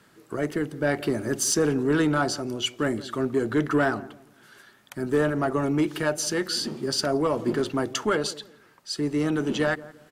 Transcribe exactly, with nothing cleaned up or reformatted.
Right there at the back end. It's sitting really nice on those springs. It's going to be a good ground. And then am I going to meet cat six? Yes, I will, because my twist, see the end of the jack